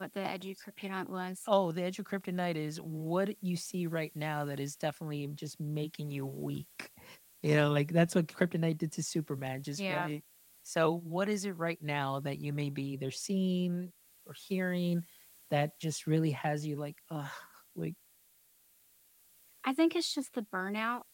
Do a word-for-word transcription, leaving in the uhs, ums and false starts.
what the Edukryptonite was. Oh, the Edukryptonite is what you see right now that is definitely just making you weak. You know, like that's what Kryptonite did to Superman. Just yeah. Really, so what is it right now that you may be either seeing or hearing that just really has you like, ugh, like? I think it's just the burnout